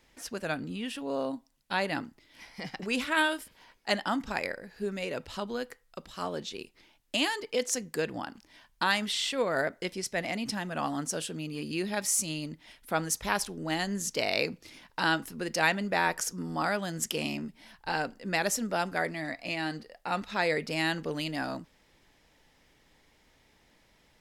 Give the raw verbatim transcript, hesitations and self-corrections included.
with an unusual item. We have an umpire who made a public apology, and it's a good one. I'm sure if you spend any time at all on social media, you have seen from this past Wednesday um, with the Diamondbacks Marlins game, uh, Madison Bumgarner and umpire Dan Bellino